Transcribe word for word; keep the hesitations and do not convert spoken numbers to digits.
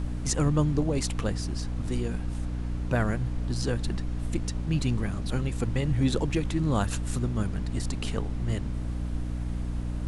These are among the waste places of the earth. Barren, deserted, fit meeting grounds only for men whose object in life for the moment is to kill men.